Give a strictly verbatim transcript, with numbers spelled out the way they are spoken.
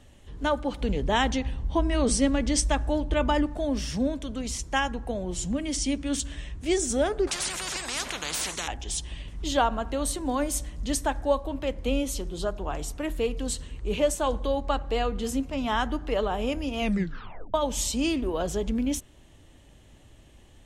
Na oportunidade, Romeu Zema destacou o trabalho conjunto do Estado com os municípios visando o desenvolvimento das cidades. Já Matheus Simões destacou a competência dos atuais prefeitos e ressaltou o papel desempenhado pela M M, o auxílio às administrações.